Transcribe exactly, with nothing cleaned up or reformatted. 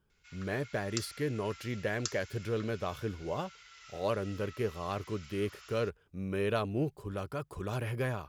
میں پیرس کے Notre Dame cathedral میں داخل ہوا اور اندر کے غار کو دیکھ کر میرا منہ کھلا کا کھلا رہ گیا۔